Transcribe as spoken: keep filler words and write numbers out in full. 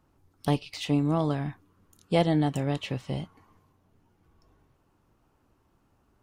Like Extreme Roller, yet another retrofit.